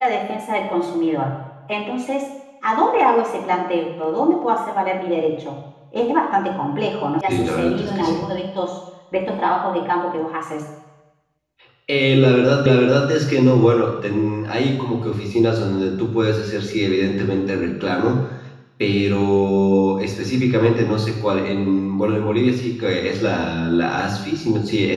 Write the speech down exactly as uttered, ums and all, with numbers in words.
la defensa del consumidor. Entonces, ¿a dónde hago ese planteo? ¿Dónde puedo hacer valer mi derecho? Es bastante complejo, ¿no? ¿Qué ha sucedido en alguno de estos, de estos trabajos de campo que vos haces? Eh, la verdad, la verdad es que no, bueno, ten, hay como que oficinas donde tú puedes hacer, sí, evidentemente reclamo, pero específicamente no sé cuál, en, bueno, en Bolivia sí que es la, la ASFI, sí, sí,